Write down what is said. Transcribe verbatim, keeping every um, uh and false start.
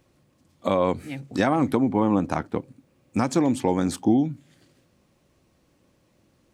Uh, ja vám k tomu poviem len takto. Na celom Slovensku